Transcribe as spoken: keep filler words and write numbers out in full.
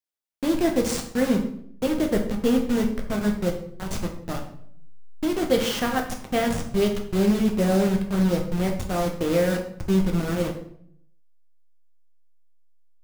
Think of the spring. Think of the pavement covered with asphalt. Think of the shots cast with when you go and come with nets all bare through the mire.